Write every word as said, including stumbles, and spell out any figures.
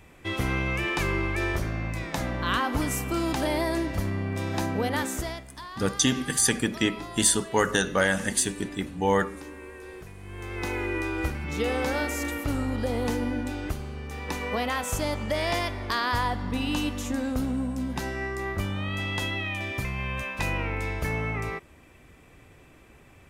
The chief executive is supported by an executive board. Just fooling when I said that I'd be true.